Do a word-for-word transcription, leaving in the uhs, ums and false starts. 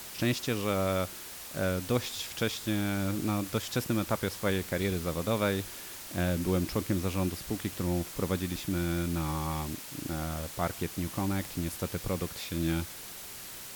szczęście, że dość wcześnie, na dość wczesnym etapie swojej kariery zawodowej byłem członkiem zarządu spółki, którą wprowadziliśmy na parkiet New Connect i niestety produkt się nie